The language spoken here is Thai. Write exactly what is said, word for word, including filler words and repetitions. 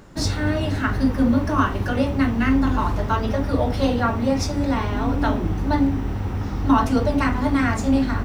ใช่ค่ะคือคือเมื่อก่อนก็เรียกนางนั่นตลอดแต่ตอนนี้ก็คือโอเคยอมเรียกชื่อแล้วแต่มันหมอถือว่าเป็นการพัฒนาใช่ไหมคะ